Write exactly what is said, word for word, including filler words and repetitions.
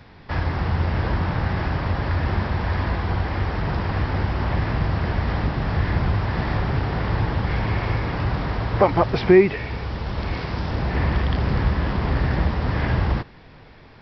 Bump up the speed.